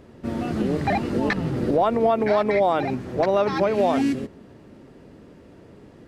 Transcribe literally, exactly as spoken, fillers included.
one one one one, one eleven point one.